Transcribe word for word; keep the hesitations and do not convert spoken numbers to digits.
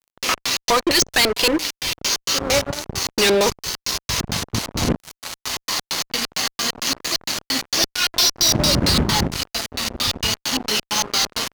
or give a spanking. No.